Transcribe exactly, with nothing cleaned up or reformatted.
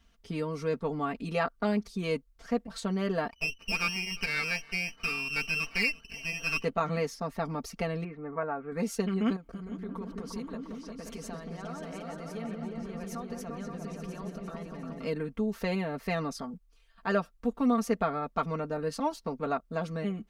qui ont joué pour moi. Il y a un qui est très personnel. Je t'ai parlé sans faire ma psychanalyse, mais voilà, je vais essayer de le plus court possible, parce que ça a un lien. Et la deuxième est intéressante et ça vient de mes clientes. Et le tout fait, fait un ensemble. Alors, pour commencer par, par mon adolescence, donc voilà, là je me,